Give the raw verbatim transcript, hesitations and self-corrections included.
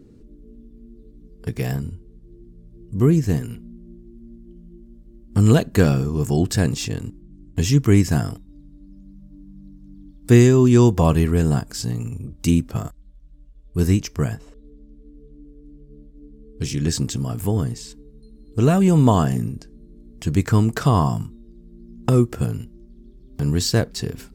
Again, breathe in and let go of all tension as you breathe out. Feel your body relaxing deeper with each breath. As you listen to my voice, allow your mind to become calm, open, and receptive.